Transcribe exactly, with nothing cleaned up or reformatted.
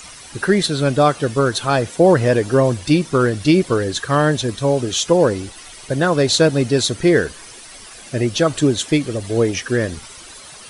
The creases on Doctor Bird's high forehead had grown deeper and deeper as Carnes had told his story, but now they suddenly disappeared, and he jumped to his feet with a boyish grin.